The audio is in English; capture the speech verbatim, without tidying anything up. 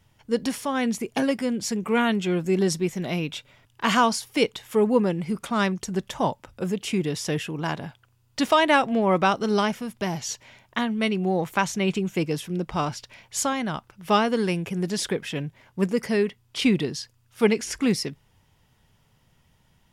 that defines the elegance and grandeur of the Elizabethan age, a house fit for a woman who climbed to the top of the Tudor social ladder. To find out more about the life of Bess and many more fascinating figures from the past, sign up via the link in the description with the code TUDORS for an exclusive